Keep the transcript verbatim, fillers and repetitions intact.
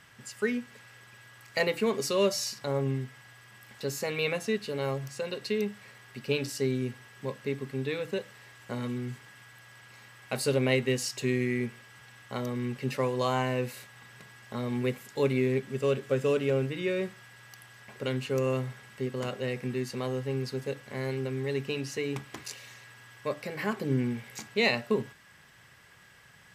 It's free. And if you want the source, um, just send me a message and I'll send it to you. Be keen to see what people can do with it. Um, I've sort of made this to um, control live um, with audio, with audio, both audio and video, but I'm sure people out there can do some other things with it, and I'm really keen to see what can happen. Yeah, cool.